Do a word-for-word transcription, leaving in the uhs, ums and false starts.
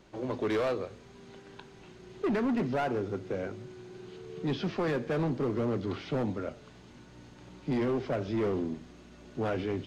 Alguma curiosa? Me lembro de várias até. Isso foi até num programa do Sombra, que eu fazia o, o agente